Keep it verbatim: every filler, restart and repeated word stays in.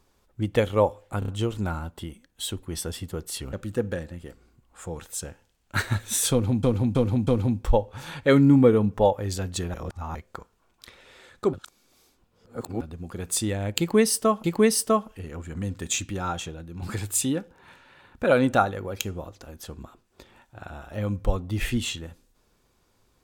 vi terrò aggiornati su questa situazione. Capite bene che forse sono un po', un po', un po', un po', è un numero un po' esagerato. Ah, ecco. Come la democrazia anche questo, anche questo, e ovviamente ci piace la democrazia, però in Italia qualche volta, insomma, uh, è un po' difficile